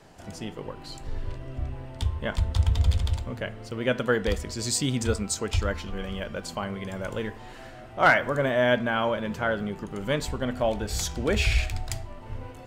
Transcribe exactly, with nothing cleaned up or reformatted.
and see if it works. Yeah. Okay, so we got the very basics. As you see, he doesn't switch directions or anything yet. That's fine, we can add that later. Alright, we're going to add now an entirely new group of events. We're going to call this Squish.